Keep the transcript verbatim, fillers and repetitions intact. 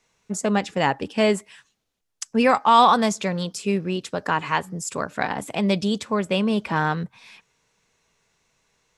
so much for that, because we are all on this journey to reach what God has in store for us, and the detours, they may come